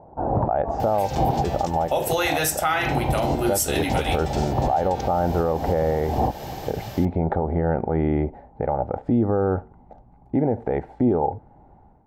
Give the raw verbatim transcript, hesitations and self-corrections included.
by itself is unlikely. Hopefully this time we don't lose anybody. The person's vital signs are okay, they're speaking coherently, they don't have a fever. Even if they feel